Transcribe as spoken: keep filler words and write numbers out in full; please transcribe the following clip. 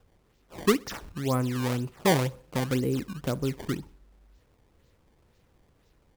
six one one four eight eight two two.